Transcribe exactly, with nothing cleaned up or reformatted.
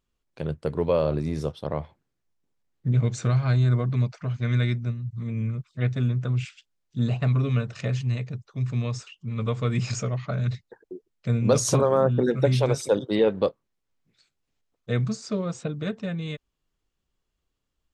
كانت تجربة لذيذة بصراحة. يعني هو بصراحة هي برضه مطروح جميلة جدا، من الحاجات اللي انت مش اللي احنا برضه ما نتخيلش ان هي كانت تكون في مصر، النظافة دي بصراحة يعني كان بس النقاء انا ما كلمتكش الرهيب عن ده. السلبيات بقى. إيه، بص هو السلبيات يعني